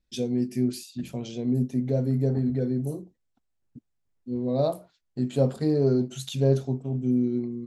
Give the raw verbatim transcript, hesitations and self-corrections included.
jamais été aussi, enfin, j'ai jamais été gavé, gavé, gavé bon. Donc, voilà. Et puis après, euh, tout ce qui va être autour de,